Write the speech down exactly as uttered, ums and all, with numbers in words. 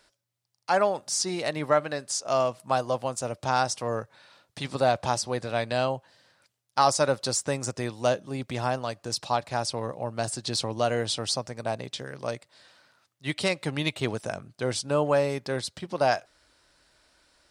I don't see any remnants of my loved ones that have passed or people that have passed away that I know, outside of just things that they let leave behind, like this podcast or, or messages or letters or something of that nature. Like, you can't communicate with them. There's no way. There's people that